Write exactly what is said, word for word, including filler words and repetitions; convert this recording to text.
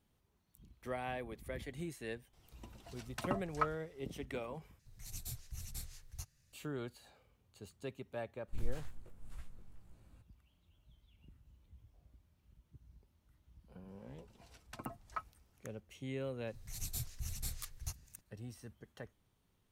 dry with fresh adhesive. We've determined where it should go. Truth to stick it back up here. Alright. Gotta peel that adhesive protect